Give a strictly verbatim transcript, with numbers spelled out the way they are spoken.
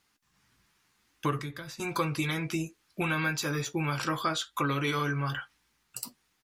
porque casi incontinenti una mancha de espumas rojas coloreó el mar.